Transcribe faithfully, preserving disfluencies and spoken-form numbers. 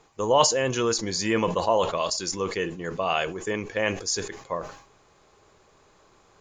The Los Angeles Museum of the Holocaust is located nearby, within Pan Pacific Park.